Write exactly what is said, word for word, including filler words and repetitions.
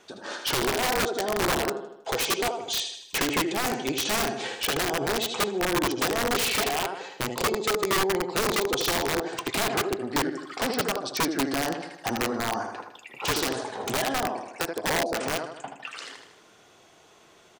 So when I was down low, push the buttons two or three times each time. So now a nice clean water is down the shaft and cleans out the oil and cleans out the solder. You can't hurt the computer. Push the buttons two or three times and we're on. Just like now, hit the whole thing up.